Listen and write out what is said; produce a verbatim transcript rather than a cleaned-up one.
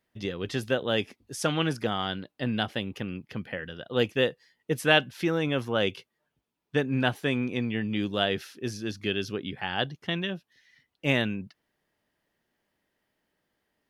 idea, which is that like someone is gone and nothing can compare to that. Like that, it's that feeling of like that nothing in your new life is as good as what you had, kind of. And